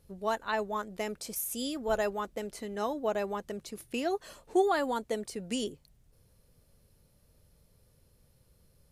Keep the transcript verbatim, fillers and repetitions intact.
what I want them to see, what I want them to know, what I want them to feel, who I want them to be.